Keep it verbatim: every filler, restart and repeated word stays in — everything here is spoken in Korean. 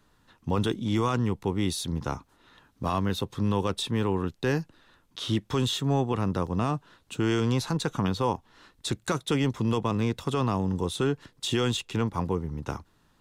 먼저 이완요법이 있습니다. 마음에서 분노가 치밀어 오를 때 깊은 심호흡을 한다거나 조용히 산책하면서 즉각적인 분노 반응이 터져 나오는 것을 지연시키는 방법입니다.